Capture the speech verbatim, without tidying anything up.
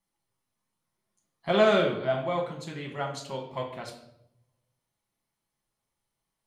Hello, and welcome to the Rams Talk podcast.